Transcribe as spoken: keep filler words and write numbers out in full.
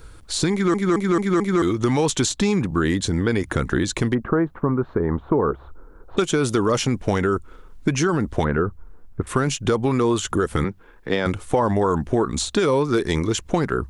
Singular, singular, singular, singular. The most esteemed breeds in many countries can be traced from the same source, such as the Russian Pointer, the German Pointer, the French double-nosed Griffon, and, far more important still, the English Pointer.